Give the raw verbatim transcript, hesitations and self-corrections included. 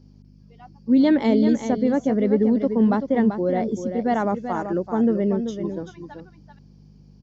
William Ellis sapeva che avrebbe dovuto combattere ancora e si preparava a farlo quando venne ucciso.